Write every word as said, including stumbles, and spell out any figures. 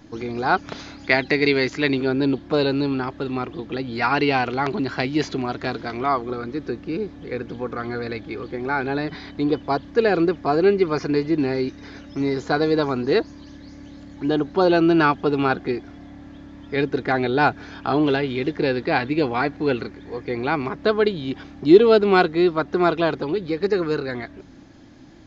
ஓகேங்களா. கேட்டகரி வைஸில் நீங்கள் வந்து முப்பதுலேருந்து நாற்பது மார்க்குக்குள்ளே யார் யாரெல்லாம் கொஞ்சம் ஹையஸ்ட் மார்க்காக இருக்காங்களோ அவங்கள வந்து தூக்கி எடுத்து போட்டுறாங்க வேலைக்கு. ஓகேங்களா. அதனால் நீங்கள் பத்துலேருந்து பதினஞ்சு பர்சன்டேஜ் சதவீதம் வந்து இந்த முப்பதுலேருந்து நாற்பது மார்க்கு எடுத்திருக்காங்கல்ல அவங்கள எடுக்கிறதுக்கு அதிக வாய்ப்புகள் இருக்குது. ஓகேங்களா. மற்றபடி இருபது மார்க்கு பத்து மார்க்கெலாம் எடுத்தவங்க எக்கச்சக்க பேர் இருக்காங்க.